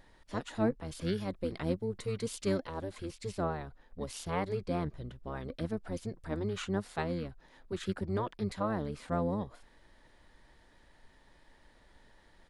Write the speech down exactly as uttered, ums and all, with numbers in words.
Such hope as he had been able to distill out of his desire was sadly dampened by an ever-present premonition of failure, which he could not entirely throw off.